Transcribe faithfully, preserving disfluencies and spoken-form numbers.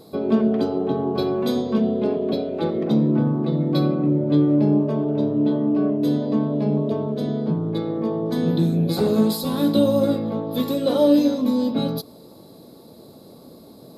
Đừng rời xa tôi vì tôi lỡ yêu người mất.